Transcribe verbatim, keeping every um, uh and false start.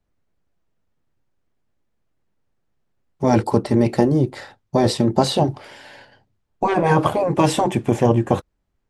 Ouais, le côté mécanique. Ouais, c'est une passion. Ouais, mais après une passion, tu peux faire du kart.